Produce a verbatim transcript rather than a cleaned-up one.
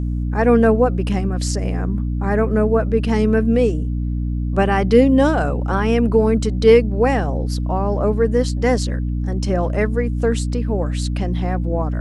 I don't know what became of Sam. I don't know what became of me. But I do know I am going to dig wells all over this desert until every thirsty horse can have water.